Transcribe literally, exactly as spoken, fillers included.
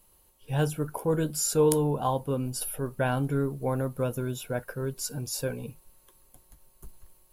He has recorded solo albums for Rounder, Warner Brothers Records, and Sony.